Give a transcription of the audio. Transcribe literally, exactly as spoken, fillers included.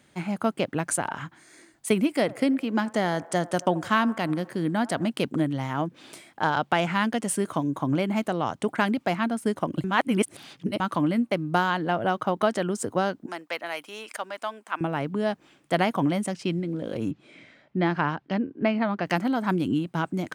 ให้เขาเก็บรักษาสิ่งที่เกิดขึ้นคือมักจะจะจะตรงข้ามกันก็คือนอกจากไม่เก็บเงินแล้วเอ่อไปห้างก็จะซื้อของของเล่นให้ตลอดทุกครั้งที่ไปห้างต้องซื้อของมาร์ตินิสมาของเล่นเต็มบ้านแล้วแล้วเขาก็จะรู้สึกว่ามันเป็นอะไรที่เขาไม่ต้องทำอะไรเพื่อจะได้ของเล่นสักชิ้นหนึ่งเลยนะคะงั้นในทางกับการถ้าเราทำอย่างนี้ปั๊บเนี่ย